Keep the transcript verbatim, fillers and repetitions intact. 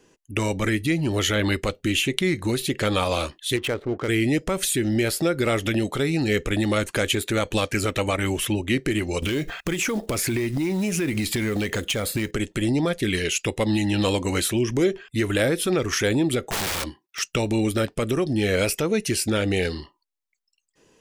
Добрый день, уважаемые подписчики и гости канала. Сейчас в Украине повсеместно граждане Украины принимают в качестве оплаты за товары и услуги переводы, причем последние не зарегистрированы как частные предприниматели, что, по мнению налоговой службы, является нарушением закона. Чтобы узнать подробнее, оставайтесь с нами.